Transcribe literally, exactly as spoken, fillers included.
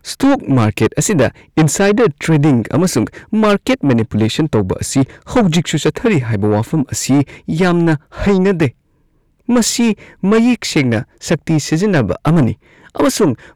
Stock market ꯑꯁꯤꯗ insider trading ꯑꯃꯁꯨꯡ market manipulation ꯇꯧꯕ ꯑꯁꯤ ꯍꯧꯖꯤꯛꯁꯨ ꯆꯠꯊꯔꯤ ꯍꯥꯏꯕ ꯋꯥꯐꯝ ꯑꯁꯤ ꯌꯥꯝꯅ ꯍꯩꯅꯗꯦ꯫ ꯃꯁꯤ ꯃꯌꯦꯛ ꯁꯦꯡꯅ ꯁꯛꯇꯤ ꯁꯤꯖꯤꯟꯅꯕ ꯑꯃꯅꯤ, ꯑꯃꯁꯨꯡ